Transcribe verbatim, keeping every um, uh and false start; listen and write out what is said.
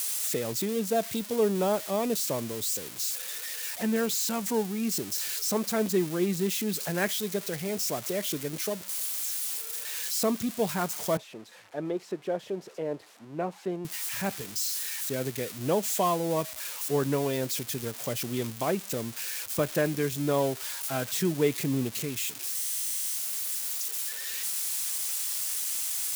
fails you is that people are not honest on those things. And there are several reasons. Sometimes they raise issues and actually get their hands slapped. They actually get in trouble. Some people have questions and make suggestions and nothing happens. They either get no follow-up or no answer to their question. We invite them, but then there's no uh, two-way communication.